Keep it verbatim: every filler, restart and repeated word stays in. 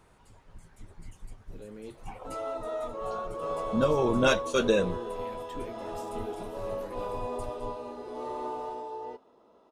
Did I meet? No, not for them.